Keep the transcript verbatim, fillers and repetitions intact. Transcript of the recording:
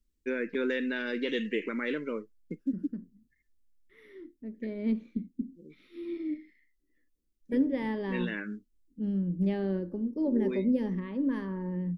chưa, chưa lên uh, gia đình Việt là may lắm rồi. Ok. Tính ra là, là... Ừ, nhờ cũng cuối cùng là cũng nhờ Hải mà